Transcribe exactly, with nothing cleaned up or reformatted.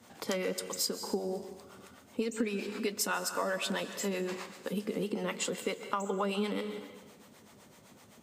I tell you, it's what's so cool. He's a pretty good-sized garter snake too, but he could, he can actually fit all the way in it.